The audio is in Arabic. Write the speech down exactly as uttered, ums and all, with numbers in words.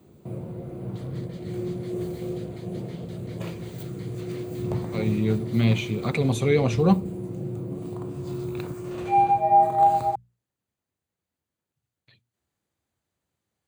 طيب ماشي، أكلة مصرية مشهورة.